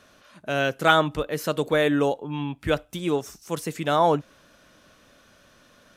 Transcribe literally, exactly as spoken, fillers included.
uh, Trump è stato quello um, più attivo, forse fino a oggi.